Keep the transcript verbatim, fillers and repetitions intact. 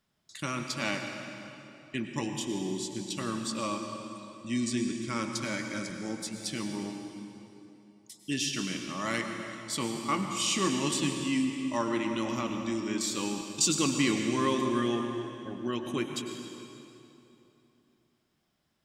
contact in Pro Tools in terms of using the Kontakt as a multi-timbral instrument, all right? So I'm sure most of you already know how to do this, so this is going to be a real, real, a real quick